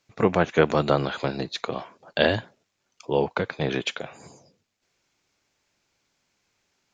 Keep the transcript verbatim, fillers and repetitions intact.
Про батька Богдана Хмельницького Е. Ловка книжечка